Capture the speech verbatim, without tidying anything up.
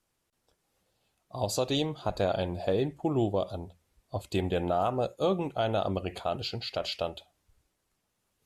Außerdem hatte er einen hellen Pullover an, auf dem der Name irgendeiner amerikanischen Stadt stand.